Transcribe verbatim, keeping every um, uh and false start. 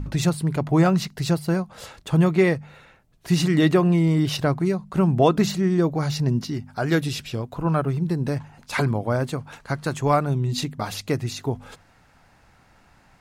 드셨습니까? 보양식 드셨어요? 저녁에 드실 예정이시라고요? 그럼 뭐 드시려고 하시는지 알려주십시오. 코로나로 힘든데 잘 먹어야죠. 각자 좋아하는 음식 맛있게 드시고